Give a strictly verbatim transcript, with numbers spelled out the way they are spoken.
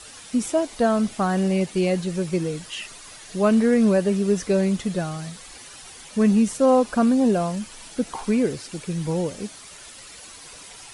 He sat down finally at the edge of a village, wondering whether he was going to die, when he saw coming along the queerest-looking boy.